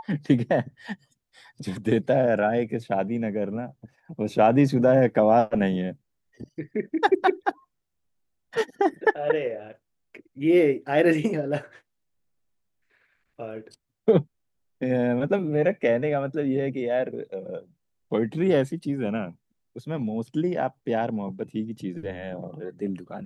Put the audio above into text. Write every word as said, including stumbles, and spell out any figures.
ठीक है। जो देता है राय के शादी न करना, वो शादीशुदा है, गवाह नहीं है। अरे यार, ये आयरनी वाला पार्ट। ए, मतलब मेरा कहने का मतलब ये है कि यार पोइट्री ऐसी चीज है ना, उसमें मोस्टली आप प्यार मोहब्बत ही की चीजें हैं और दिल दुखाने